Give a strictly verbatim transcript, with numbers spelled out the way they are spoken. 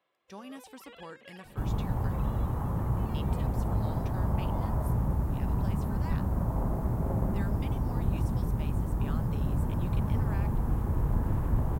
Join us for support in a first-year group. Need tips for long-term maintenance? We have a place for that. There are many more useful spaces beyond these, and you can interact.